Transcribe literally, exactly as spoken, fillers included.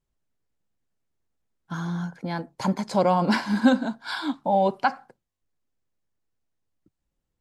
아, 그냥 단타처럼 어, 딱